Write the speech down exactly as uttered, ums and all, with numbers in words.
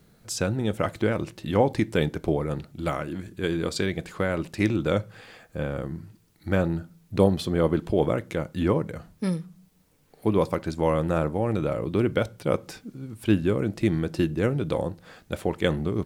Sändningen för Aktuellt. Jag tittar inte på den live. Jag, jag ser inget skäl till det. Eh, men de som jag vill påverka gör det. Mm. Och då att faktiskt vara närvarande där. Och då är det bättre att frigöra en timme tidigare under dagen. När folk ändå